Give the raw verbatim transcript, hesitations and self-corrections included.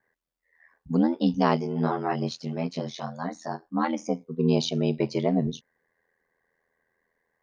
Bunun ihlalini normalleştirmeye çalışanlarsa maalesef bugünü yaşamayı becerememiş